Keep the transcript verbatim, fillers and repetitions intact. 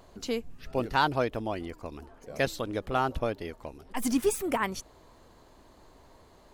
Tee. Spontan heute Morgen gekommen. Ja. Gestern geplant, heute gekommen. Also die wissen gar nicht.